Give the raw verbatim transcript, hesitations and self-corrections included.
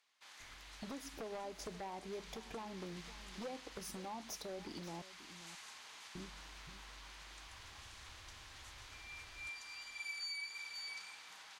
This provides a barrier to climbing, yet is not sturdy enough.